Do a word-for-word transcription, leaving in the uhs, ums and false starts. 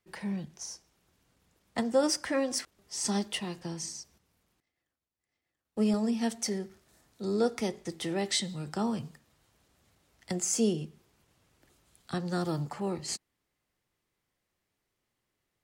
currents. And those currents sidetrack us. We only have to look at the direction we're going and see, I'm not on course.